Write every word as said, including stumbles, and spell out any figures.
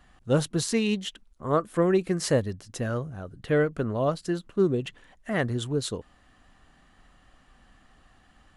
Thus besieged, Aunt Phronsie consented to tell how the Terrapin lost his plumage and his whistle.